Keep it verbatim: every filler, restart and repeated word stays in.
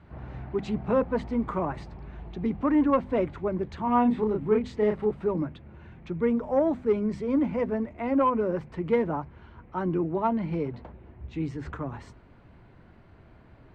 which he purposed in Christ, to be put into effect when the times will have reached their fulfillment, to bring all things in heaven and on earth together under one head, Jesus Christ.